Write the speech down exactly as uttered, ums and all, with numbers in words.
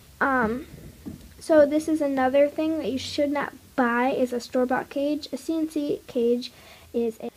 Um, so this is another thing that you should not buy is a store-bought cage. A C N C cage is a